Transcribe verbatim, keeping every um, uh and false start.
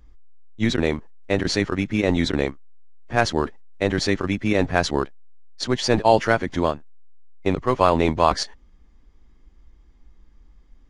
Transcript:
Username, enter SaferVPN username. Password, enter SaferVPN password. Switch send all traffic to on. In the profile name box,